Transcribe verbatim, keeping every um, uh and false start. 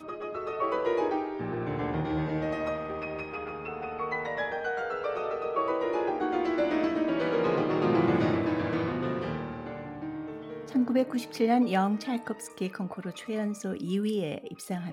천구백구십칠 년 영 차이콥스키 콩쿠르 최연소 이 위에 입상합니다.